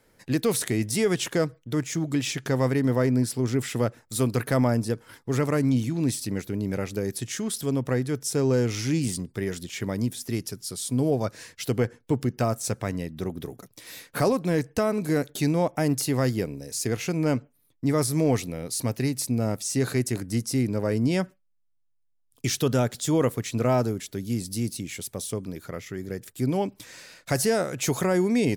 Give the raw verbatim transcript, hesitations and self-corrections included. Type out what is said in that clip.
Литовская девочка, дочь угольщика, во время войны служившего в зондеркоманде. Уже в ранней юности между ними рождается чувство, но пройдет целая жизнь, прежде чем они встретятся снова, чтобы попытаться понять друг друга. «Холодное танго» — кино антивоенное. Совершенно невозможно смотреть на всех этих детей на войне. И что до актеров очень радует, что есть дети, еще способные хорошо играть в кино. Хотя Чухрай умеет